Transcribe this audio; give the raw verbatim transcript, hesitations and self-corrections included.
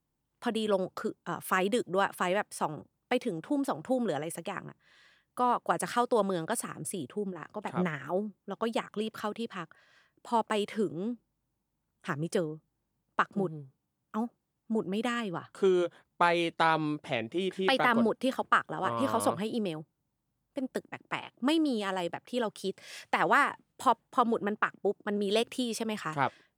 พอดีลงคือเอ่อไฟดึกด้วยไฟแบบสองไปถึงทุ่มสองทุ่มหรืออะไรสักอย่างอ่ะก็กว่าจะเข้าตัวเมืองก็ สามสี่ ทุ่มละก็แบบหนาวแล้วก็อยากรีบเข้าที่พักพอไปถึงหาไม่เจอปักหมุดเอ้าหมุดไม่ได้ว่ะคือไปตามแผนที่ที่ไปตามหมุดที่เขาปักแล้วอะที่เขาส่งให้อีเมลเป็นตึกแปลกๆไม่มีอะไรแบบที่เราคิดแต่ว่าพอพอหมุดมันปักปุ๊บมันมีเลขที่ใช่ไหมคะ